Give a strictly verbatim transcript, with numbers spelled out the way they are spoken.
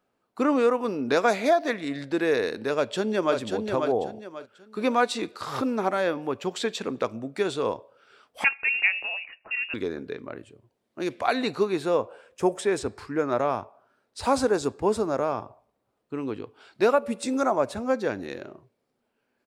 그러면 여러분 내가 해야 될 일들에 내가 전념하지 전념하지, 못하고 전념하지, 전념하지. 그게 마치 큰 하나의 뭐 족쇄처럼 딱 묶여서 확 풀게 된다 이 말이죠. 그러니까 빨리 거기서 족쇄에서 풀려나라, 사슬에서 벗어나라 그런 거죠. 내가 빚진 거나 마찬가지 아니에요.